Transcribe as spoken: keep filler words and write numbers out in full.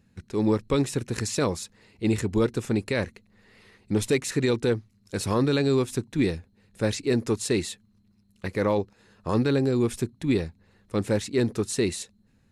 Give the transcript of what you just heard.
om oor Pinkster te gesels en die geboorte van die kerk. En ons teksgedeelte is Handelinge hoofstuk twee, vers een tot ses. Ek herhaal, Handelinge hoofstuk twee, van vers een tot ses.